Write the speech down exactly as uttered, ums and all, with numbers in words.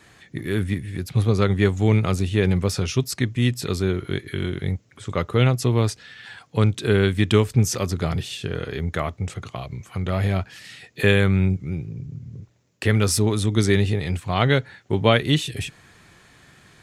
Äh, wie jetzt muss man sagen, wir wohnen also hier in 'nem Wasserschutzgebiet, also, äh, in sogar Köln hat so was und, äh, wir dürften's also gar nicht, äh, im Garten vergraben. Von daher, ähm, käme das so so gesehen nicht in in Frage. Wobei ich ich